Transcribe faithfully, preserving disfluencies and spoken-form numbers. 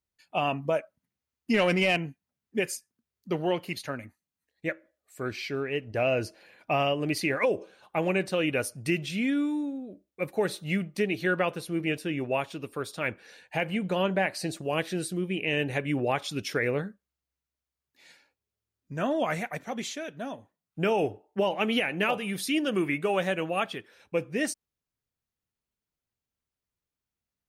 Um, but, you know, in the end, it's the world keeps turning. Yep, for sure it does. Uh, let me see here. Oh, I wanted to tell you, Dust, did you, of course, you didn't hear about this movie until you watched it the first time. Have you gone back since watching this movie and have you watched the trailer? No, I, I probably should. No. No. Well, I mean, yeah, now oh. that you've seen the movie, go ahead and watch it. But this